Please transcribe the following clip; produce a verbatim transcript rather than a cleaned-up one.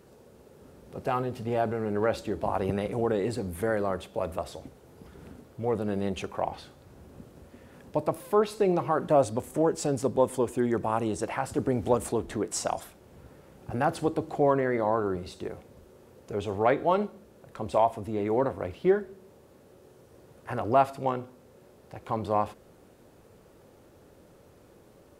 but down into the abdomen and the rest of your body. And the aorta is a very large blood vessel, more than an inch across. But the first thing the heart does before it sends the blood flow through your body is it has to bring blood flow to itself. And that's what the coronary arteries do. There's a right one that comes off of the aorta right here, and a left one that comes off